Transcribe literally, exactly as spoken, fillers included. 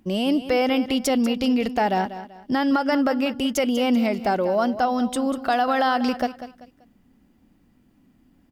ನೇನ್ parent teacher meeting ಇಡ್ತಾರ, ನನ್ ಮಗನ್ ಬಗ್ಗೆ ಟೀಚರ್ ಏನ್ ಹೇಳ್ತಾರೋ ಅಂತ ಒಂಚೂರ್ ಕಳವಳ ಆಗ್ಲಿಕ